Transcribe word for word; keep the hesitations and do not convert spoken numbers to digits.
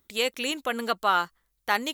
தொட்டிய clean பண்ணுங்கப்பா, தண்ணி